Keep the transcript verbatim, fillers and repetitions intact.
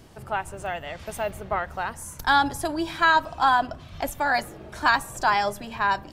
What classes are there besides the bar class? Um, so we have, um, as far as class styles, we have